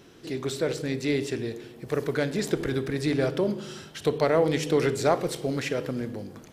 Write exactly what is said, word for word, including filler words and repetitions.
Государственные деятели и пропагандисты предупредили о том, что пора уничтожить Запад с помощью атомной бомбы.